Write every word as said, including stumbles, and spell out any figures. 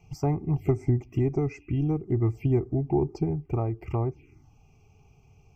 senken, verfügt jeder Spieler über vier U-Boote, drei Kreuzer